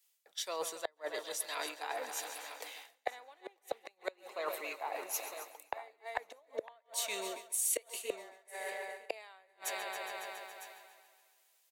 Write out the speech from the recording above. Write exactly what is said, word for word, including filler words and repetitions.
chills as I read it just now, you guys. And I want to make something really clear for you guys. I, I don't want to sit here and